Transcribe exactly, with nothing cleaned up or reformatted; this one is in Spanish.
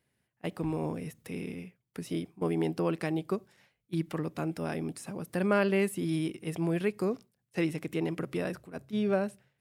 hay como, este, pues sí, movimiento volcánico y por lo tanto hay muchas aguas termales y es muy rico. Se dice que tienen propiedades curativas